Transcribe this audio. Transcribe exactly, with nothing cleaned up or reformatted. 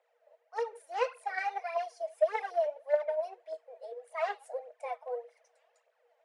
Und sehr zahlreiche Ferienwohnungen bieten ebenfalls Unterkunft.